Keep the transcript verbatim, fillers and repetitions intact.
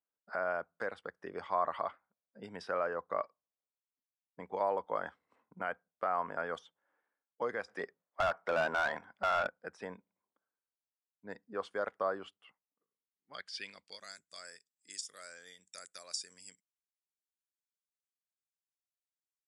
ää, perspektiiviharha ihmisellä, joka niin kuin alkoi näitä pääomia, jos oikeasti ajattelee näin, ää, että siinä, niin jos vertaa just vaikka Singaporeen tai Israeliin tai tällaisiin, mihin